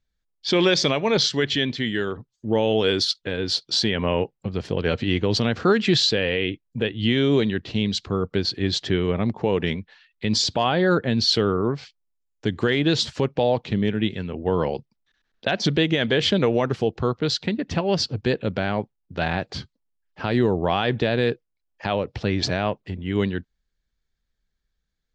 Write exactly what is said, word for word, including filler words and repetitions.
So listen, I want to switch into your role as, as C M O of the Philadelphia Eagles. And I've heard you say that you and your team's purpose is to, and I'm quoting, inspire and serve the greatest football community in the world. That's a big ambition, a wonderful purpose. Can you tell us a bit about that, how you arrived at it, how it plays out in you and your